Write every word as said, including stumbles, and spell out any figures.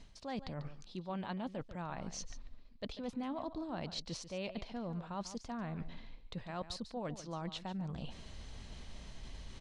Later, he won another prize, but he was now obliged to stay at home half the time to help support the large family.